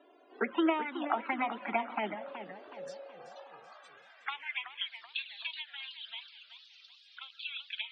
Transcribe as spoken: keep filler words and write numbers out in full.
内側にお下がりください。